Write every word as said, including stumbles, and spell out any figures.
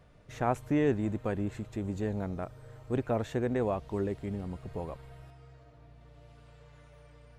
ശാസ്ത്രീയ രീതി പരീക്ഷിച്ച് വിജയം കണ്ട ഒരു കർഷകൻ്റെ വാക്കുകളിലേക്ക് ഇനി നമുക്ക് പോകാം.